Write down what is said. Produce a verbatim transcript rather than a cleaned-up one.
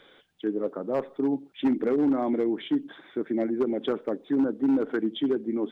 cei de la cadastru, și împreună am reușit să finalizăm această acțiune. Din nefericire, din o